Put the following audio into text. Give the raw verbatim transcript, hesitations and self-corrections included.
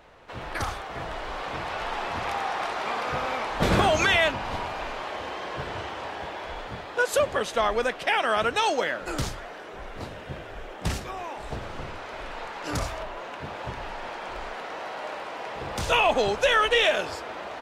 Oh, man! The superstar with a counter out of nowhere. Oh, there it is!